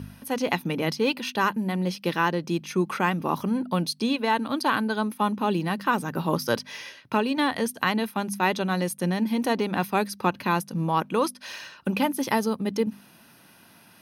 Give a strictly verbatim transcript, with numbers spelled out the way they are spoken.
Z D F-Mediathek starten nämlich gerade die True-Crime-Wochen und die werden unter anderem von Paulina Kraser gehostet. Paulina ist eine von zwei Journalistinnen hinter dem Erfolgspodcast Mordlust und kennt sich also mit dem